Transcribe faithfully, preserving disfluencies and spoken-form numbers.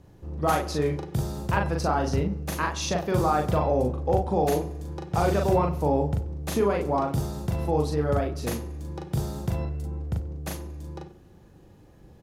Write to advertising at sheffield live dot org or call oh one one four, two eight one, four oh eight two.